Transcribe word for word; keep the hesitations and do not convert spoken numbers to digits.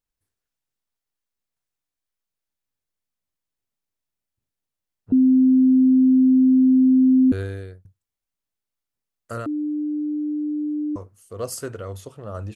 آه، انا في راس سدر او سخنة ما عنديش